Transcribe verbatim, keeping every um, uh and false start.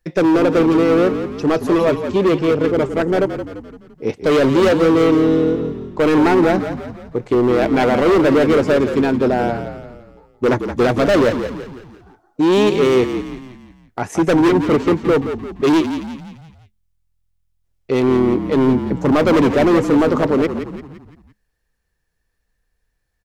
Esta no la terminé de ver, Shumatsu no Valkyria, que es Record of Ragnarok. Estoy al día con el, con el manga, porque me, me agarró y en realidad quiero saber el final de, la, de, las, de las batallas. Y eh, así también, por ejemplo, en, en, en formato americano y en formato japonés,